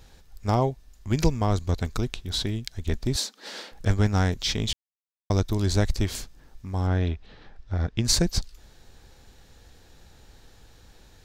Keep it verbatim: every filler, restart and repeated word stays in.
Now, middle mouse button click, you see, I get this. And when I change color tool is active, my uh, inset